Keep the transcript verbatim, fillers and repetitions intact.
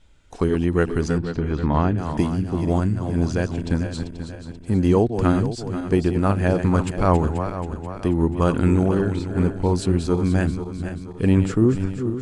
clearly represents to his mind the evil one and his adjutants. In the old times, they did not have much power. They were but annoyers and opposers of men. And in truth,